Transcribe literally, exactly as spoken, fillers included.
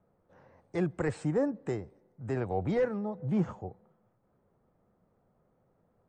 El presidente del gobierno dijo